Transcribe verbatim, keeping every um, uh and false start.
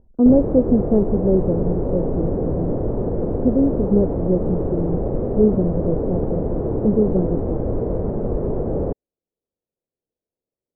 Unless they confronted labor and associated with it, produce as much as they consume, leave them to their subjects, and do wonderful.